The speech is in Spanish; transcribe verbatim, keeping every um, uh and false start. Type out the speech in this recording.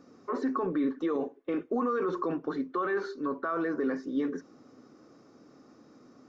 se convirtió en uno de los compositores notables de las siguientes canciones.